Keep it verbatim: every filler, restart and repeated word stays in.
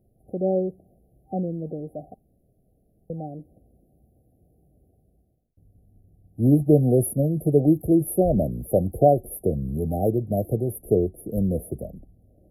today and in the days ahead. Amen. You've been listening to the weekly sermon from Clarkston United Methodist Church in Michigan.